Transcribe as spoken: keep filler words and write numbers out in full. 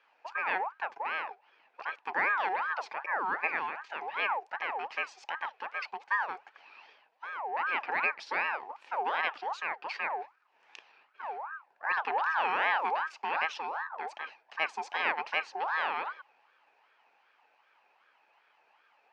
Vänta med. Rätta vägen här ska gå runt och hämta den klassiska dataperspektivet. Men det kan man också få båda saker så. Olika miljöer även utspelar sig ganska klassiska överklassmiljöer.